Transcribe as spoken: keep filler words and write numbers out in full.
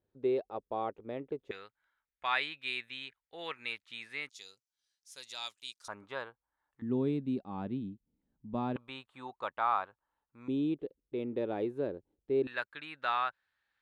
दे apartment च पाई गेदी होरनें चीजें च सजावटी खंजर, लोहे दी आरी, बारबेक्यू कटार, मीट टेंडराइज़र ते लकड़ी दा